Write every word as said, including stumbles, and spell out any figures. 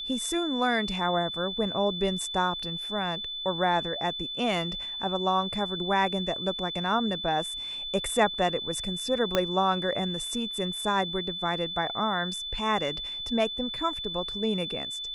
He soon learned, however, when old Ben stopped in front, or rather at the end, of a long covered wagon that looked like an omnibus, except that it was considerably longer and the seats inside were divided by arms, padded, to make them comfortable to lean against.